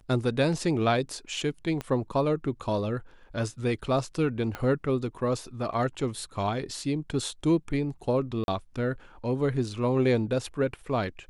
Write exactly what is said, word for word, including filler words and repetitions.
and the dancing lights shifting from color to color as they clustered and hurtled across the arch of sky seemed to stoop in cold laughter over his lonely and desperate flight.